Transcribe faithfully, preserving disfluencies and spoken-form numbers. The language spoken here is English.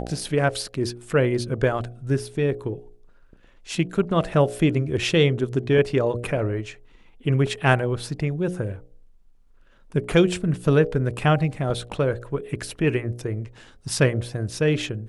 to Sviavsky's phrase about this vehicle. She could not help feeling ashamed of the dirty old carriage in which Anna was sitting with her. The coachman Philip and the counting-house clerk were experiencing the same sensation.